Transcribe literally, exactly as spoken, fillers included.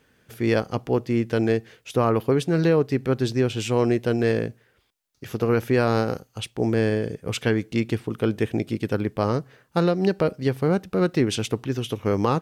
από ό,τι ήταν στο άλλο, χωρίς να λέω ότι οι πρώτες δύο σεζόν ήταν η φωτογραφία ας πούμε οσκαρική και full καλλιτεχνική κτλ, αλλά μια διαφορά την παρατήρησα στο πλήθος των χρωμάτων,